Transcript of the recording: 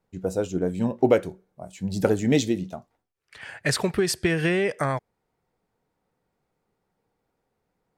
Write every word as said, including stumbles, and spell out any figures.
du passage de l'avion au bateau. Ouais, tu me dis de résumer, je vais vite. Hein. Est-ce qu'on peut espérer un